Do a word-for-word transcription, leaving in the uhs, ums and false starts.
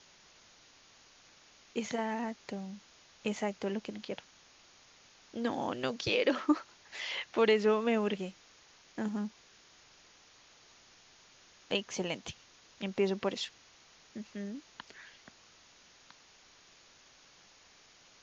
Exacto, exacto es lo que no quiero. No, no quiero. Por eso me urge. Ajá, excelente. Empiezo por eso. Ujú.